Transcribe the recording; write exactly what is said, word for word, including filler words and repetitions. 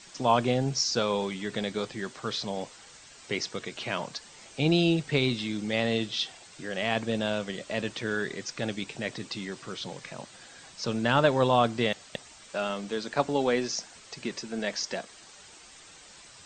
login, so you're going to go through your personal Facebook account. Any page you manage, you're an admin of, or your editor, it's going to be connected to your personal account. So now that we're logged in, um, there's a couple of ways to get to the next step.